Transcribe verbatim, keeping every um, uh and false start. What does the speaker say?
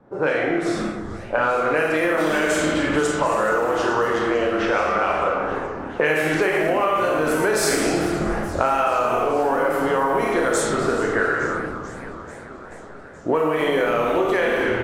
Things, uh, and at the end I'm going to ask you to just ponder. I don't want you to raise your hand or shout it out. But if you think one of them is missing, uh, or if we are weak in a specific area, when we uh, look at